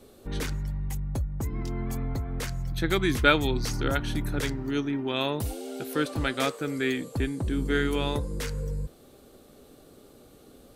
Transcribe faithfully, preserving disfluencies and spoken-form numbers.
Check out these bevels. They're actually cutting really well. The first time I got them, they didn't do very well.